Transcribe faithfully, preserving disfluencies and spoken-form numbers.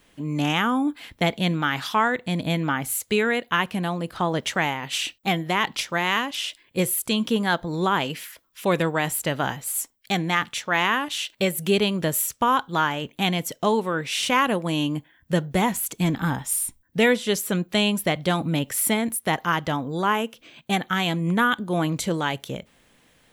now that in my heart and in my spirit, I can only call it trash. And that trash is stinking up life for the rest of us. And that trash is getting the spotlight and it's overshadowing the best in us. There's just some things that don't make sense that I don't like, and I am not going to like it.